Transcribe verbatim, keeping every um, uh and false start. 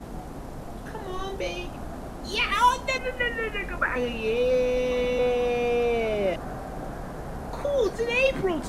Come on, babe. Yeah. Oh, no, no, no, no, no. Come on. Yeah. Cool. It's in April.